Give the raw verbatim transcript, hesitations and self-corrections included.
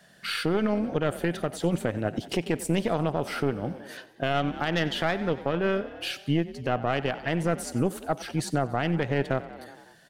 Schönung oder Filtration verhindert. Ich klicke jetzt nicht auch noch auf Schönung. Ähm, eine entscheidende Rolle spielt dabei der Einsatz luftabschließender Weinbehälter